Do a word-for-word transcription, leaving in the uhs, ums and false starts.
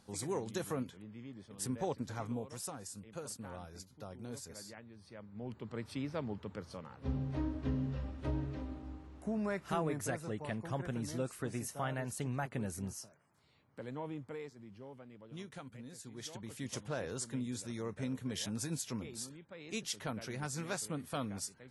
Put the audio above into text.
We're all different. It's important to have more precise and personalized diagnosis. How exactly can companies look for these financing mechanisms? New companies who wish to be future players can use the European Commission's instruments. Each country has investment funds.